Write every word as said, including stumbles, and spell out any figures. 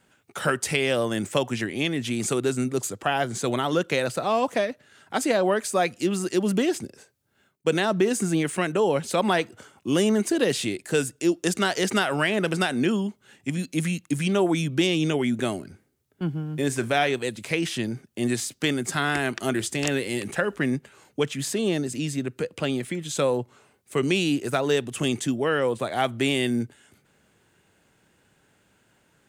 curtail and focus your energy so it doesn't look surprising. So when I look at it, I say, oh, okay, I see how it works. Like it was, it was business, but now business in your front door. So I'm like, lean into that shit because it, it's not, it's not random. It's not new. If you, if you, if you know where you've been, you know where you're going. Mm-hmm. And it's the value of education and just spending time understanding and interpreting what you're seeing is easy to p- play in your future. So for me, as I live between two worlds, like I've been